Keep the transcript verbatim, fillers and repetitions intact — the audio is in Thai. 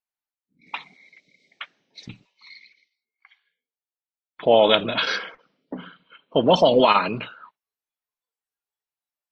พอกันนะผมว่าของหวาน